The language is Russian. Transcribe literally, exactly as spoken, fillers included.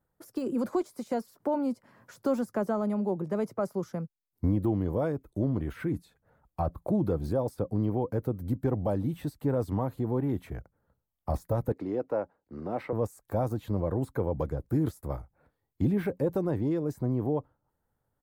И вот хочется сейчас вспомнить, что же сказал о нем Гоголь. Давайте послушаем. «Недоумевает ум решить, откуда взялся у него этот гиперболический размах его речи. Остаток ли это нашего сказочного русского богатырства, или же это навеялось на него